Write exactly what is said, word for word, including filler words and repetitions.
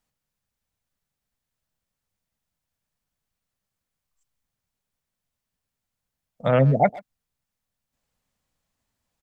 انا معاك.